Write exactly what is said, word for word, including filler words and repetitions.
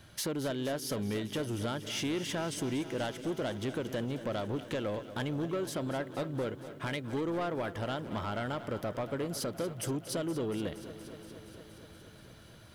Sir जाल्ल्या सम्मेलच्या झुजांत शेरशाह सूरीक राजपूत राज्यकर्त्यांनी पराभूत केलो आनी मुघल सम्राट अकबर हाणें गोरवार वाठारांत महाराणा प्रतापाकडेन सतत झूज चालू दवरलें.